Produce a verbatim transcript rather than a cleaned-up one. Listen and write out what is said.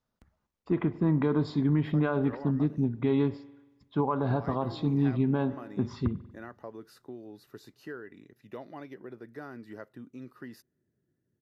Tikkelt taneggarut segmi cniɣ deg temdint n Bgayet tettuɣal ahat ɣer sin yigiman d sin. In our public schools for security. If you don't want to get rid of the guns, you have to increase